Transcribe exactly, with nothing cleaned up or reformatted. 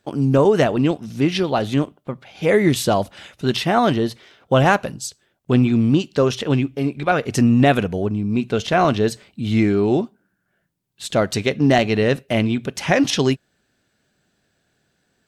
don't know that, when you don't visualize, you don't prepare yourself for the challenges, what happens? When you meet those, when you, and by the way, it's inevitable when you meet those challenges, you start to get negative and you potentially